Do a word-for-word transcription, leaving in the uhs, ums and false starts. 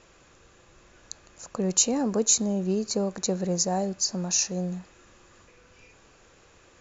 включи обычные видео где врезаются машины